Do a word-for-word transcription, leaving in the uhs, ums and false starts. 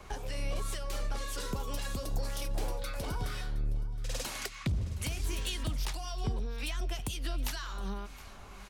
А ты весело танцуй под музыку хип-хоп. Дети идут в школу, пьянка идет в зал.